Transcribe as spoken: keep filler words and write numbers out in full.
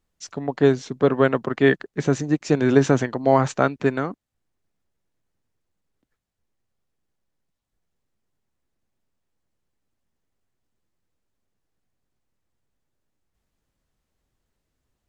Es como que es súper bueno porque esas inyecciones les hacen como bastante, ¿no?